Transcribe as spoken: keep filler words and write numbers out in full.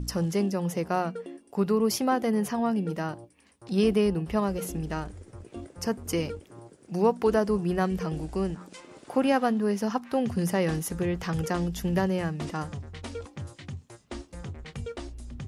전쟁 정세가 고도로 심화되는 상황입니다. 이에 대해 논평하겠습니다. 첫째, 무엇보다도 미남 당국은 코리아 반도에서 합동 군사 연습을 당장 중단해야 합니다.